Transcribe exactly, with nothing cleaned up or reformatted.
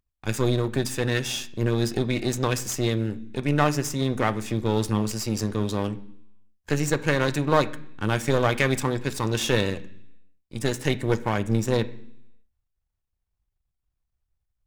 I thought, you know, good finish. You know, it'll be it's nice to see him. It'll be nice to see him grab a few goals now as the season goes on, because he's a player I do like, and I feel like every time he puts on the shirt, he does take it with pride, and he's there.